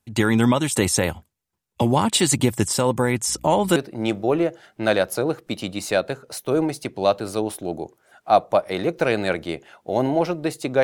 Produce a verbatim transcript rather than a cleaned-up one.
during their Mother's Day sale. A watch is a gift that celebrates all the... не более ноль целых пять десятых стоимости платы за услугу, а по электроэнергии он может достигать